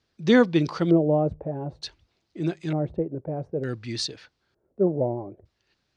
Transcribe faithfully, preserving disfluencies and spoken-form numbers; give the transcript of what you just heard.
There have been criminal laws passed in the, in our state in the past that are abusive. They're wrong.